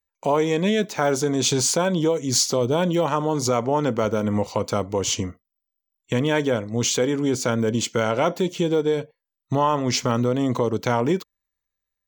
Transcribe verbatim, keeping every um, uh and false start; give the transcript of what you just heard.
آینه طرز نشستن یا ایستادن یا همان زبان بدن مخاطب باشیم. یعنی اگر مشتری روی صندلیش به عقب تکیه داده، ما هم هوشمندانه این کار رو تقلید